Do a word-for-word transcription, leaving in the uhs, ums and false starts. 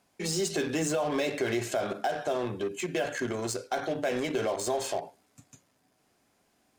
Il n'existe désormais que les femmes atteintes de tuberculose accompagnées de leurs enfants.